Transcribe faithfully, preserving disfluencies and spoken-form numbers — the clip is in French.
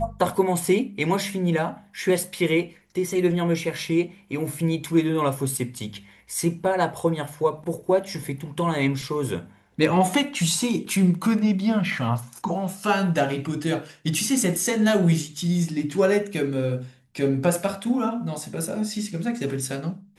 T'as recommencé, et moi je finis là, je suis aspiré, t'essayes de venir me chercher, et on finit tous les deux dans la fosse septique. C'est pas la première fois, pourquoi tu fais tout le temps la même chose? Mais en fait, tu sais, tu me connais bien, je suis un grand fan d'Harry Potter. Et tu sais, cette scène-là où ils utilisent les toilettes comme, euh, comme passe-partout, là? Non, c'est pas ça? Si, c'est comme ça qu'ils appellent ça, non?